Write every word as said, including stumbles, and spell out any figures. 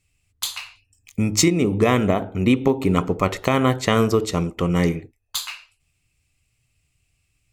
Nchini Uganda ndipo kinapopatikana chanzo cha mto Nile.